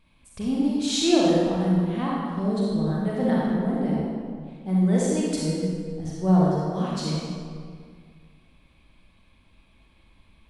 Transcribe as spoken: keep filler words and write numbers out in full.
Standing shielded on a half-closed blind of an upper window, and listening to, as well as watching,